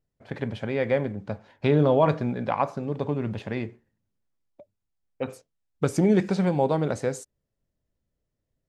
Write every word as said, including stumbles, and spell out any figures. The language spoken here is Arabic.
فكر البشريه جامد انت. هي اللي نورت ان إن عطت النور ده كله للبشريه. بس بس مين اللي اكتشف الموضوع من الاساس؟